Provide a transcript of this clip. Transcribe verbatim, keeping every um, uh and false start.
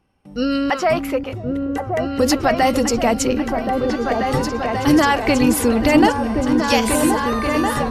अच्छा एक सेकेंड, मुझे पता है तुझे क्या चाहिए। अनारकली सूट है ना? यस।